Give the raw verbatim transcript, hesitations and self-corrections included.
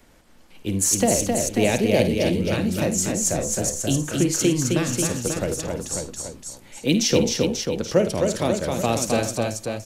Instead, Instead the added energy manifests itself as increasing mass of the protons. In short, in short the protons can't go faster,